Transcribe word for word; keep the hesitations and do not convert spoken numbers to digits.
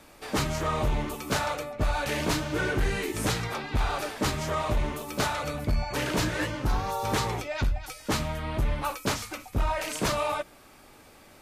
Control without a body, release. I'm out of control without a release. Oh yeah, I push the fire start.